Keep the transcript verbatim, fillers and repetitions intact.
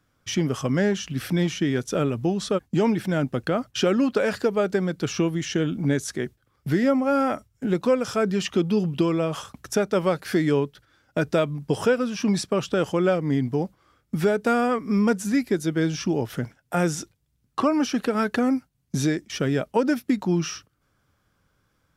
תשעים וחמש, לפני שהיא יצאה לבורסה, יום לפני ההנפקה, שאלו אותה איך קבעתם את השווי של נטסקייפ. והיא אמרה, לכל אחד יש כדור בדולח, קצת אבק פיות, אתה בוחר איזשהו מספר שאתה יכול להאמין בו, ואתה מצדיק את זה באיזשהו אופן. אז כל מה שקרה כאן, זה שהיה עודף ביקוש,